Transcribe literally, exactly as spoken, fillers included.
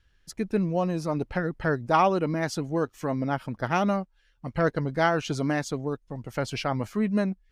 Skittin. One is on the Perik Perik Dalet, a massive work from Menachem Kahana. On Perik HaMegarish is a massive work from Professor Shama Friedman.